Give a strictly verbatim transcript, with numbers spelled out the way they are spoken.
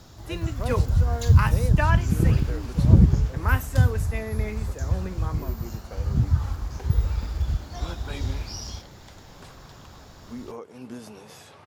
In the door, I started singing, and my son was standing there. He said, "Only my mother." Good, baby. We are in business.